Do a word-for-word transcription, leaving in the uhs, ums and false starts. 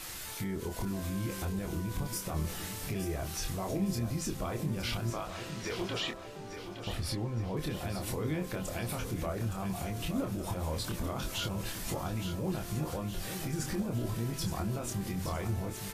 für Ökologie an der Uni Potsdam gelehrt. Warum sind diese beiden ja scheinbar sehr unterschiedlich? Professionen heute in einer Folge. Ganz einfach, die beiden haben ein Kinderbuch herausgebracht, schon vor einigen Monaten. Und dieses Kinderbuch nehme ich zum Anlass, mit den beiden heute